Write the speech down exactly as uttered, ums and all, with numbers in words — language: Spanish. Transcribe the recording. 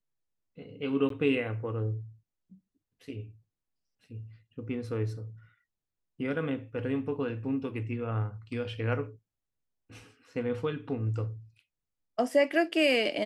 eh, europea, por... Sí, sí, yo pienso eso. Y ahora me perdí un poco del punto que te iba, que iba a llegar. Se me fue el punto. O sea, creo que